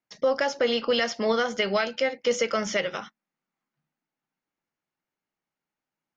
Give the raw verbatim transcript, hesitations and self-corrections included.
Pocas películas mudas de Walker que se conserva.